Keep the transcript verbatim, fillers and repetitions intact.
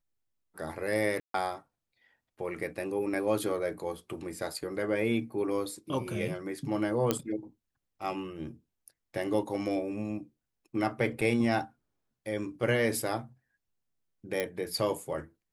carrera, porque tengo un negocio de customización de vehículos Ok. y en el mismo negocio am, tengo como un- una pequeña empresa de, de software.